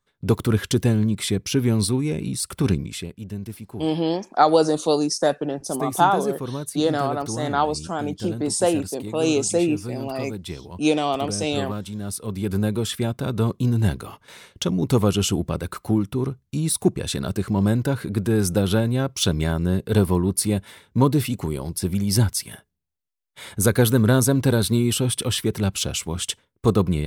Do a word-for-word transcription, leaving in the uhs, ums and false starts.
do których czytelnik się przywiązuje i z którymi się identyfikuje. Mm-hmm. I wasn't fully stepping into my power. You know what I'm saying? I was trying to keep it safe and play it safe and like, dzieło, you know what I'm saying? Prowadzi nas od jednego świata do innego, czemu towarzyszy upadek kultur i skupia się na tych momentach, gdy zdarzenia, przemiany, rewolucje modyfikują cywilizację. Za każdym razem teraźniejszość oświetla przeszłość, podobnie